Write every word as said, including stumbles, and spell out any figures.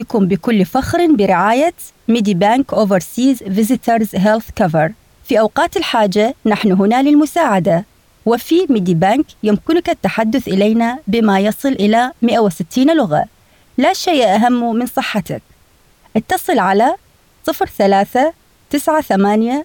لكم بكل فخر برعاية ميديبانك Overseas Visitors Health Cover. في أوقات الحاجة نحن هنا للمساعدة، وفي ميديبانك يمكنك التحدث إلينا بما يصل إلى مئة وستين لغة. لا شيء أهم من صحتك. اتصل على صفر ثلاثة تسعة ثمانية